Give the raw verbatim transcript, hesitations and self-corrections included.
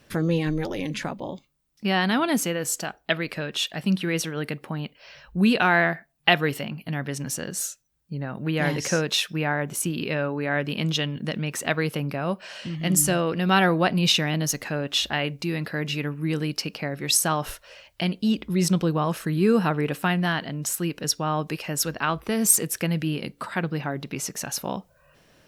for me, I'm really in trouble. Yeah. And I want to say this to every coach. I think you raise a really good point. We are everything in our businesses. You know, we are yes. the coach, we are the C E O, we are the engine that makes everything go. Mm-hmm. And so no matter what niche you're in as a coach, I do encourage you to really take care of yourself and eat reasonably well for you, however you define that, and sleep as well, because without this, it's going to be incredibly hard to be successful.